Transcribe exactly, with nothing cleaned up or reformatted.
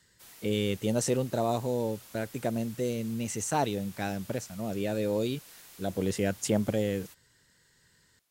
eh, tiende a ser un trabajo prácticamente necesario en cada empresa, ¿no? A día de hoy, la publicidad siempre